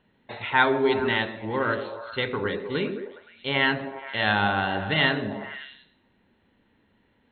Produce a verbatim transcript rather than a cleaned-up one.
how WitNet works separately, and uh, then